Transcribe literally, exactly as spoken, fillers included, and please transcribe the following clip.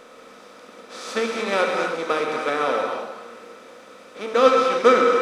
seeking out whom he may devour. He knows you move.